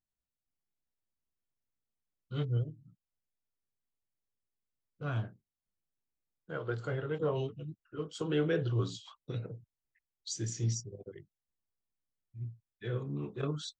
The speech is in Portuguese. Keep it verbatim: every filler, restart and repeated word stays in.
Uhum. É, é, o Beto Carreiro é legal. Eu eu sou meio medroso, pra ser sincero. Eu, não- eu, não-